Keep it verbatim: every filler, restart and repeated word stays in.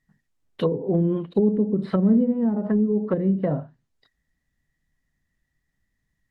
तो उनको तो कुछ समझ ही नहीं आ रहा था कि वो करें क्या।